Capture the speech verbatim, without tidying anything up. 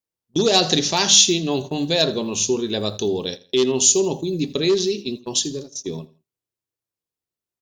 Due altri fasci non convergono sul rilevatore e non sono quindi presi in considerazione.